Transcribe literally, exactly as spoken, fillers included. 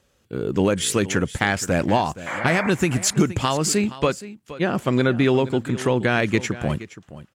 uh, the legislature to pass that law. I happen to think it's good policy, but yeah, if I'm going to be a local control guy, I get your point.